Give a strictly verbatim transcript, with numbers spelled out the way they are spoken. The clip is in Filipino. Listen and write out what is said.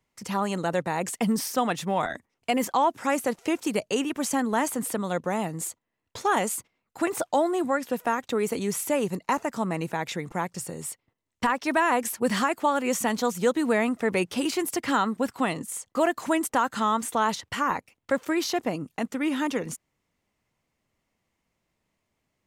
Italian leather bags, and so much more. And is all priced at fifty to eighty percent less than similar brands. Plus, Quince only works with factories that use safe and ethical manufacturing practices. Pack your bags with high-quality essentials you'll be wearing for vacations to come with Quince. Go to quince.com slash pack for free shipping and three hundred